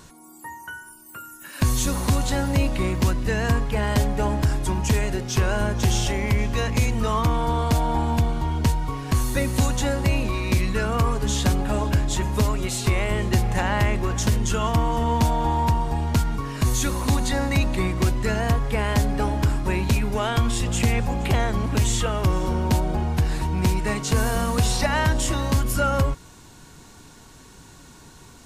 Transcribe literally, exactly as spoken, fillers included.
守护着你给我的感动，总觉得这只是个愚弄。背负着你遗留的伤口，是否也显得太过沉重？守护着你给过的感动，回忆往事却不堪回首。你带着微笑出走。